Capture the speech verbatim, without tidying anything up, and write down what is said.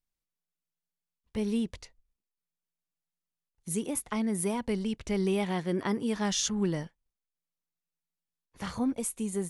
Beliebt. Sie ist eine sehr beliebte Lehrerin an ihrer Schule. Warum ist diese